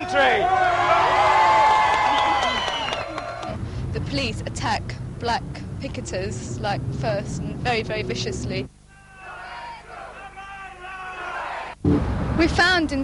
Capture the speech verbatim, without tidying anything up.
The police attack black picketers, like, first, and very, very viciously. We found in